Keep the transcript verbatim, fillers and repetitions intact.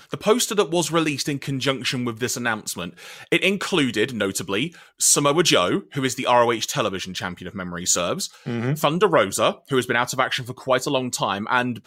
The poster that was released in conjunction with this announcement, it included, notably, Samoa Joe, who is the R O H television champion if memory serves, mm-hmm. Thunder Rosa, who has been out of action for quite a long time, and